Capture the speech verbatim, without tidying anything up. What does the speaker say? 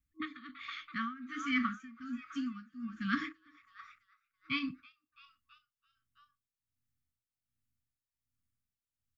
然后这些好吃都进我肚子了。哎。